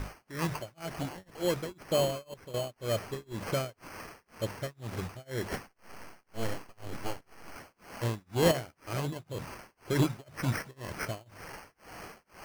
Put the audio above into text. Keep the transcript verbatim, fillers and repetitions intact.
experience for hockey and or baseball, I also offer updated charts of Penguins and Pirates. Oh, oh, oh. And yeah, I know, pretty gutsy stance, huh?